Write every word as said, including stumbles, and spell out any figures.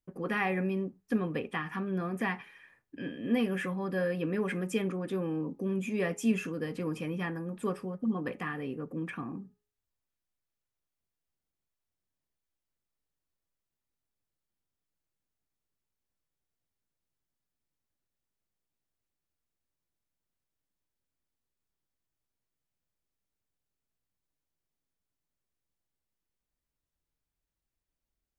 古代人民这么伟大，他们能在嗯那个时候的也没有什么建筑这种工具啊、技术的这种前提下，能做出这么伟大的一个工程。